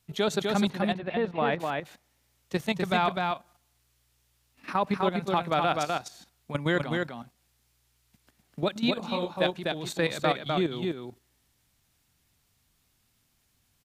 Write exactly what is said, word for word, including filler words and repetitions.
Joseph, Joseph coming to the end of his life, life to think, to about, think about how people how are going to talk, about, talk us about us when we're, when gone. we're gone. What do you, what hope, do you hope that people, that people will say about, about you, you